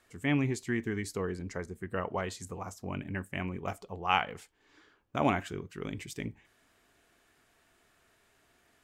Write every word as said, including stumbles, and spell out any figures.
her family history through these stories and tries to figure out why she's the last one in her family left alive. That one actually looked really interesting.